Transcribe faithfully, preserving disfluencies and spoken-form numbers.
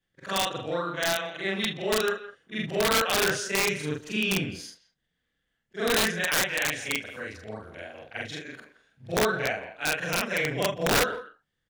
They call it the border battle. Again, we border, we border other states with teams. The only reason I, I just hate the phrase border battle. I just border battle because I'm thinking, what border?